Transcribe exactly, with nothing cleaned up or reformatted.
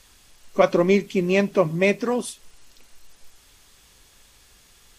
cuatro mil quinientos metros.